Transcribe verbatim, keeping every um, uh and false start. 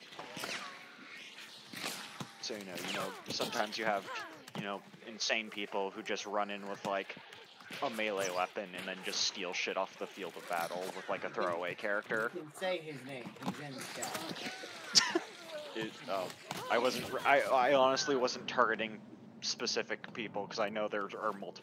So, you know, you know, sometimes you have, you know, insane people who just run in with, like, a melee weapon and then just steal shit off the field of battle with, like, a throwaway character. You can say his name. He's in the chat. It, oh, I wasn't, I, I honestly wasn't targeting specific people, because I know there are multiple